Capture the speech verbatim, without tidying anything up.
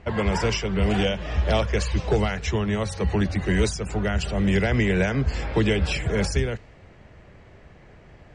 Ebben az esetben ugye elkezdtük kovácsolni azt a politikai összefogást, ami remélem, hogy egy széles